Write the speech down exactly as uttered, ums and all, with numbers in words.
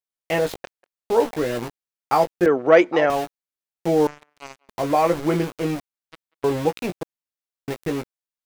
and a program out there right now for a lot of women in who are looking for that can